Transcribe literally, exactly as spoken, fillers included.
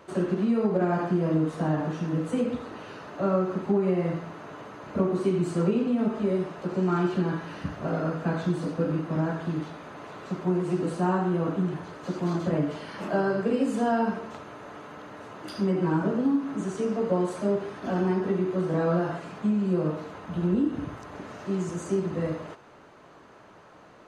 strategijo obrati, ali obstaja kakšen recept, kako je prav posebej Slovenijo, ki je tako majhna, kakšni so prvi koraki, kako je z Jugoslavijo in tako naprej. Gre za mednarodno zasedbo gostov. Najprej bi pozdravila Ilijo Duni iz zasedbe